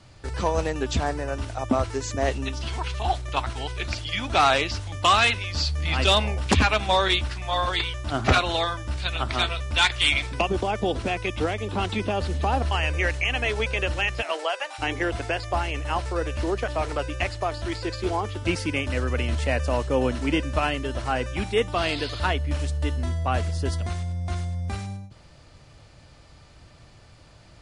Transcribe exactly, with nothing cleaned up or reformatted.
calling in to chime in about this, Matt. And it's your fault, Doc Wolf. It's you guys who buy these these I dumb know. Katamari, Kamari, uh-huh. Catalarm, kind of, uh-huh. kind of that game. Bobby Blackwolf back at DragonCon two thousand five. I am here at Anime Weekend Atlanta eleven. I'm here at the Best Buy in Alpharetta, Georgia, talking about the Xbox three sixty launch. D C Nate and everybody in chat's all going, we didn't buy into the hype. You did buy into the hype, you just didn't buy the system.